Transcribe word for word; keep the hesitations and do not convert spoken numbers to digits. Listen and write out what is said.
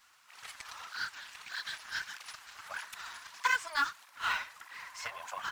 大夫呢？县警说了，